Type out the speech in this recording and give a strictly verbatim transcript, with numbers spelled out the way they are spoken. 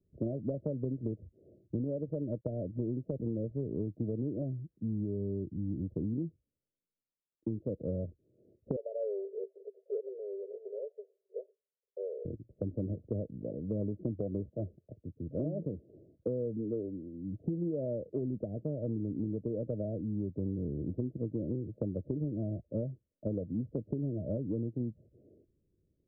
Den er i hvert fald vendt lidt. Men nu er det sådan, at der er blevet indsat en masse øh, guvernører i, øh, i Ukraine. Indsat af... Så var der jo sympatiserende med Janus Jenase, ja. Øh, som, som skal være lidt som borgmester. Ja, okay. Øh, tidligere oligarker og milliardærer, der var i den ukrainske regering, som var tilhængere af, eller viste tilhængere af Janukovic,